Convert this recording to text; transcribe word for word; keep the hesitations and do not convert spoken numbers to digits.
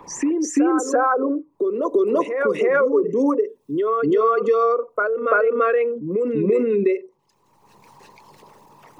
Siin Saalum ko nokku heewɓe duuɗe Ñoojoor Palmarin Munde